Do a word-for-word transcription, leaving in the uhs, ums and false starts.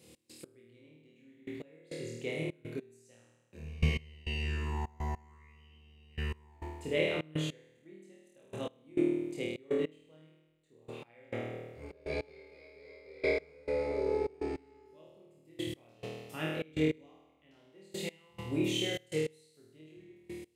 for beginning didgeridoo players is getting a good sound. Today I'm going to share three tips that will help you take your didge playing to a higher level. Welcome to Didge Project. I'm A J Block, and on this channel we share tips for didgeridoo